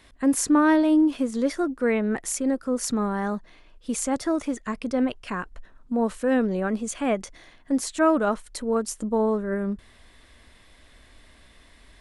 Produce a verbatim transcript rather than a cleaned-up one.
And smiling his little grim, cynical smile, he settled his academic cap more firmly on his head and strolled off towards the ballroom.